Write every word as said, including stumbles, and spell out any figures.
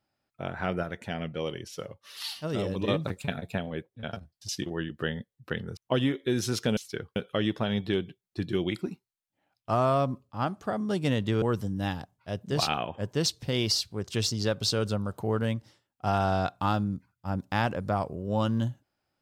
uh, have that accountability. So Hell yeah, uh, dude. Love, I can't, I can't wait yeah, to see where you bring, bring this. Are you, is this going to do, are you planning to do, to do a weekly? Um, I'm probably going to do more than that at this, wow. at this pace with just these episodes I'm recording. Uh, I'm, I'm at about one